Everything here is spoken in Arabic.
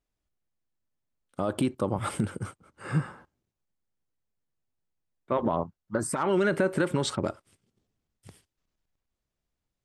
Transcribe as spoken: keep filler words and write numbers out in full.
اه اكيد طبعا. طبعا، بس عملوا منها تلات آلاف نسخة بقى.